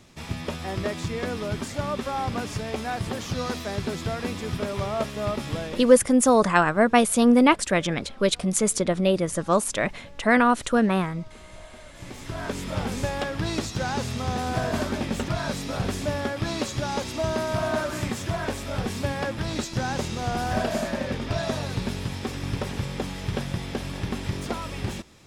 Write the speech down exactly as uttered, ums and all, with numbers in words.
And next year looks so promising, that's for sure. Fans are starting to fill up the place. He was consoled, however, by seeing the next regiment, which consisted of natives of Ulster, turn off to a man. Strasmus, Mary Strasmus, Mary Strasmus, Mary Strasmus, Mary Strasmus, Mary Strasmus.